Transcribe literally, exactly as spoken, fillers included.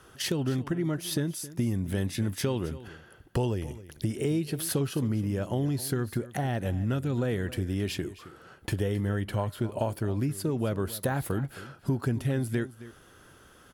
children pretty much since the invention of children. Bullying. The age of social media only served to add another layer to the issue. Today, Mary talks with author Lisa Weber Stafford, who contends there